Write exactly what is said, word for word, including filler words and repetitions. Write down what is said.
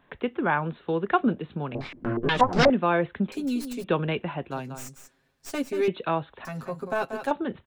did the rounds for the government this morning as coronavirus continues to dominate the headlines. Sophie Ridge asked Hancock about the government's